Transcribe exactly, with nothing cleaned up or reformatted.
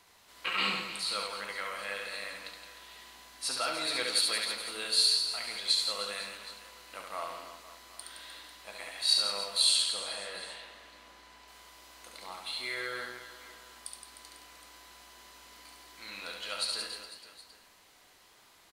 So we're going to go ahead and, since I'm using a displacement for this, I can just fill it in, no problem. Okay, so let's go ahead, the block here, and adjust it.